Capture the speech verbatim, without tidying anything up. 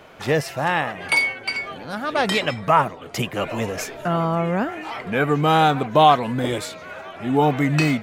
Just fine. How about getting a bottle to take up with us? All right. Never mind the bottle, miss. You won't be needing.